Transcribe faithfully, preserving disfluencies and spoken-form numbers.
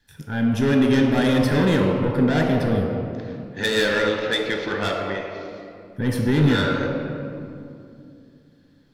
I'm joined again by Antonio. Welcome back, Antonio. Hey, Ariel. Thank you for having me. Thanks for being here. Uh,